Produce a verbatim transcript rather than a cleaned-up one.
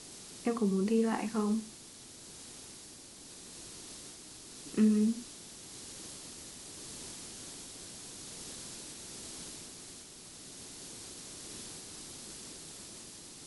Em có muốn thi lại không? Ừ.